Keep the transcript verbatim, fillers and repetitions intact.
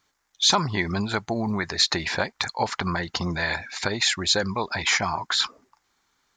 Some humans are born with this defect, often making their face resemble a shark's.